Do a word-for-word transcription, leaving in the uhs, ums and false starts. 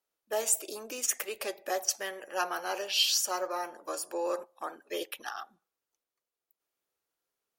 West Indies cricket batsman Ramnaresh Sarwan was born on Wakенam.